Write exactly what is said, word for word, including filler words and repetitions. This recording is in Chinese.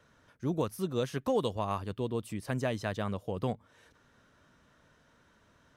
如果资格是够的话，就多多去参加一下这样的活动。